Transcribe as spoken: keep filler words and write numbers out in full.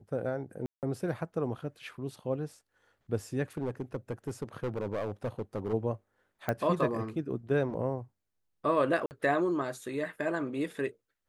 انت يعني انت مثالي حتى لو ما خدتش فلوس خالص، بس يكفي انك انت بتكتسب خبرة بقى وبتاخد تجربة اه هتفيدك طبعا. اكيد قدام. اه اه لا، والتعامل مع السياح فعلا بيفرق